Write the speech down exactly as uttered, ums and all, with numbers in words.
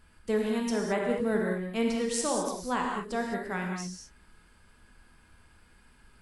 Their hands are red with murder, and their souls black with darker crimes.